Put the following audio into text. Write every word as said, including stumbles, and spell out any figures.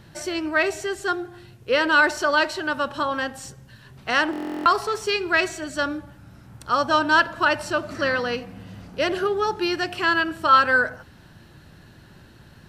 Seeing racism in our selection of opponents, and we're also seeing racism, although not quite so clearly, in who will be the cannon fodder